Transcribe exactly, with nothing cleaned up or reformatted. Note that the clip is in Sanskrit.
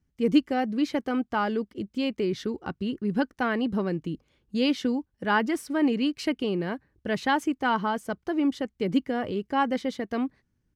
नवत्यधिक द्विशतं तालुक् इत्येतेषु अपि विभक्तानि भवन्ति, येषु राजस्वनिरीक्षकेन प्रशासिताः सप्तविंशत्यधिक एकादशशतं